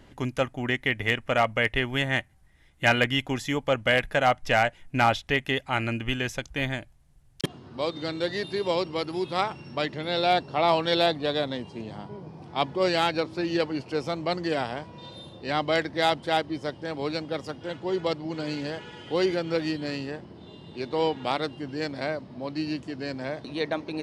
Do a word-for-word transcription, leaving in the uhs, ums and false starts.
Quintal कूड़े के ढेर पर आप बैठे हुए हैं। यहाँ लगी कुर्सियों पर बैठकर आप चाय नाश्ते के आनंद भी ले सकते हैं। बहुत गंदगी थी, बहुत बदबू था, बैठने लायक खड़ा होने लायक जगह नहीं थी यहाँ। अब तो यहाँ जब से ये स्टेशन बन गया है, यहाँ बैठ के आप चाय पी सकते हैं, भोजन कर सकते हैं, कोई बदबू नहीं है, कोई गंदगी नहीं है। ये तो भारत की देन है, मोदी जी की देन है। ये डंपिंग